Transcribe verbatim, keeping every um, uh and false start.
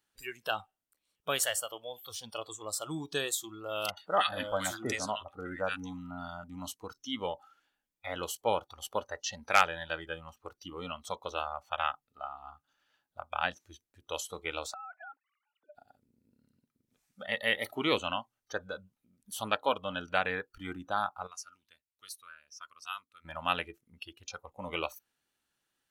priorità. Poi sai, è stato molto centrato sulla salute, sul però è un po' inatteso, no? La priorità di, un, di uno sportivo è lo sport, lo sport è centrale nella vita di uno sportivo. Io non so cosa farà la, la Biles pi- piuttosto che la Osaka. È, è, è curioso, no? Cioè, da, sono d'accordo nel dare priorità alla salute, questo è sacrosanto e meno male che, che, che c'è qualcuno che lo ha.